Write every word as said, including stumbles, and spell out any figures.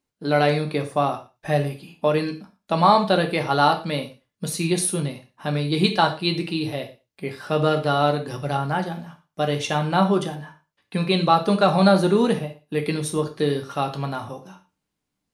لڑائیوں کی افواہ پھیلے گی۔ اور ان تمام طرح کے حالات میں مسیح یسوع نے ہمیں یہی تاکید کی ہے کہ خبردار گھبرا نہ جانا، پریشان نہ ہو جانا، کیونکہ ان باتوں کا ہونا ضرور ہے لیکن اس وقت خاتمہ نہ ہوگا۔